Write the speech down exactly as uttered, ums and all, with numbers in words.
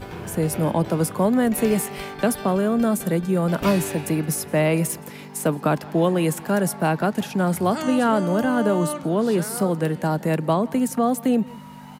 No Otavas konvencijas, kas palielinās reģiona aizsardzības spējas. Savukārt Polijas karaspēka atrašanās Latvijā norāda uz Polijas solidaritāti ar Baltijas valstīm